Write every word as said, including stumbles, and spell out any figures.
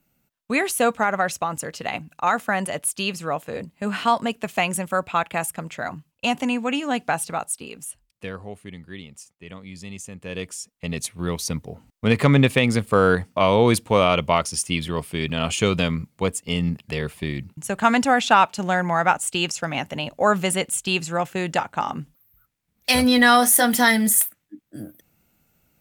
We are so proud of our sponsor today, our friends at Steve's Real Food, who help make the Fangs and Fur podcast come true. Anthony, what do you like best about Steve's? Their whole food ingredients. They don't use any synthetics, and it's real simple. When they come into Fangs and Fur, I'll always pull out a box of Steve's Real Food, and I'll show them what's in their food. So come into our shop to learn more about Steve's from Anthony, or visit steves real food dot com. And, you know, sometimes